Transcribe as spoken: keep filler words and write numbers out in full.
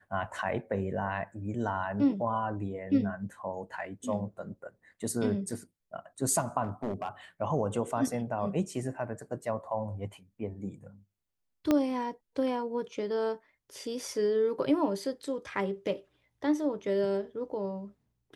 啊，台北啦、宜兰、嗯花莲、嗯南投、台中等等，就是嗯就是啊，就上半部吧。然后我就发嗯现到，嗯，诶，其实它的这个交通也挺便利的。对呀，对呀，我觉得其实如果因为我是住台北，但是我觉得如果